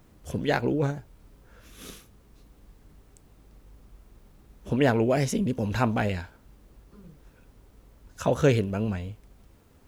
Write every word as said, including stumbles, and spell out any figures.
ผมอยากรู้ฮะผมอยากรู้ว่าไอ้สิ่งที่ผมทำไปอ่ะเขาเคยเห็นบ้างไหม